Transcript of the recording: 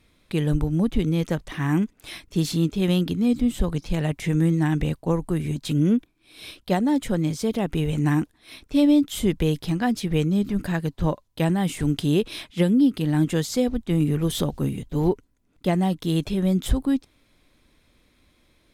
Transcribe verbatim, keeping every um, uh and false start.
길럼부 무투 내답탕 대신 태wen기 내둔 속에 태라 주문 남배 골구 유징 갸나촌의 세라비웨낭 태wen 추배 경간지회 내둔 가게토 갸나슌기 릉이기 랑조 세부든 유로 속의 유도 갸나기 태wen 추구